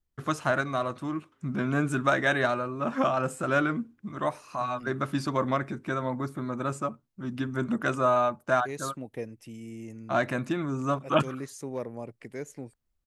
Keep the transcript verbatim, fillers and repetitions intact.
الفسحة يرن على طول، بننزل بقى جري على ال... على السلالم، نروح آه، مم. بيبقى في سوبر ماركت كده موجود في المدرسة، بتجيب منه كذا بتاع كده. اسمه كانتين؟ اه كانتين بالظبط. هتقول لي السوبر ماركت اسمه